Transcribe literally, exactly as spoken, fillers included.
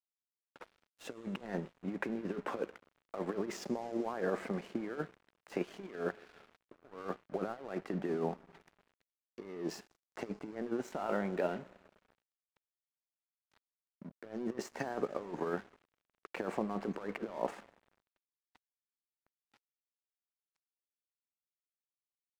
So again, you can either put a really small wire from here to here, or what I like to do is take the end of the soldering gun, bend this tab over, careful not to break it off,